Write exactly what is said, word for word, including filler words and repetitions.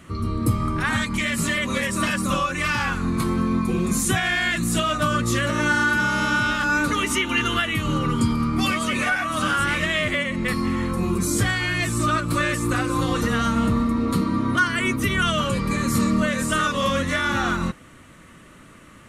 Anche se questa storia un senso non ce l'ha, noi siamo i numeri uno, voi ci cazzare, un senso a questa storia, ma Dio, anche se questa voglia